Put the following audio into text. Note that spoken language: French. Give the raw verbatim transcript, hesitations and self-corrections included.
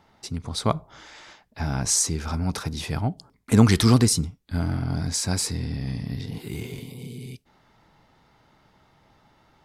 dessiner pour soi, euh, c'est vraiment très différent. Et donc j'ai toujours dessiné. Euh, ça c'est...